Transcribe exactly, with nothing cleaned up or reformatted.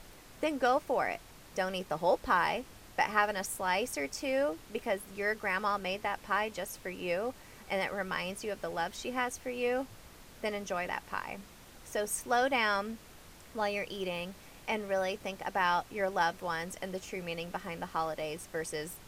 then go for it. Don't eat the whole pie, but having a slice or two because your grandma made that pie just for you and it reminds you of the love she has for you, then enjoy that pie. So slow down while you're eating and really think about your loved ones and the true meaning behind the holidays versus